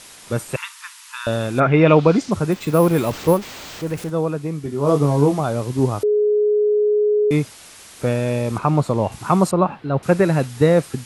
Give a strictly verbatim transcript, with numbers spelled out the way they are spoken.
بس حته لا، هي لو باريس ما خدتش دوري الابطال كده كده ولا ديمبلي ولا دوناروما هياخدوها. ايه في محمد صلاح محمد صلاح لو خد الهداف